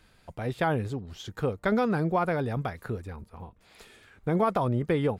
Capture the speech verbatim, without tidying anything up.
白虾仁是五十克，刚刚南瓜大概两百克这样子哈。南瓜捣泥备用。